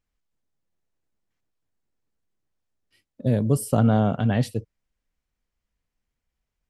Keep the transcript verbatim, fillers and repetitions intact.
آه، بص انا انا عشت.